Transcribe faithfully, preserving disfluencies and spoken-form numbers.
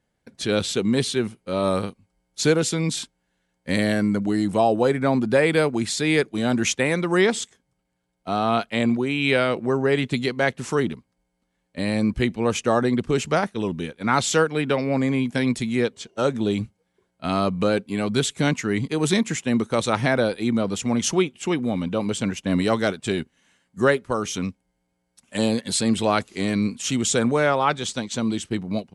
to submissive uh, citizens, and we've all waited on the data. We see it. We understand the risk, uh, and we, uh, we're ready to get back to freedom. And people are starting to push back a little bit. And I certainly don't want anything to get ugly, uh, but, you know, this country, it was interesting because I had an email this morning. Sweet, sweet woman, don't misunderstand me. Y'all got it too. Great person. And it seems like, and she was saying, well, I just think some of these people won't